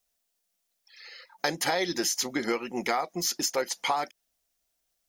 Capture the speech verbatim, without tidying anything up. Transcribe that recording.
Ein Teil des zugehörigen Gartens ist als Park